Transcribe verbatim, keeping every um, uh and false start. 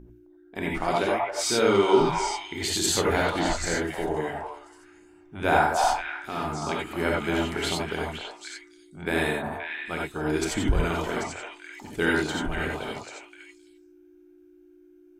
any project. So I guess you just sort of have to be prepared for that. Um, like if you have a vision for something, then like for this two point oh thing, if there is a two point oh thing,